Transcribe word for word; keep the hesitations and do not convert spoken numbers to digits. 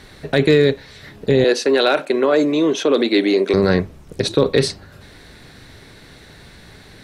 Hay que eh, señalar que no hay ni un solo B K B en Cloud nine. Esto es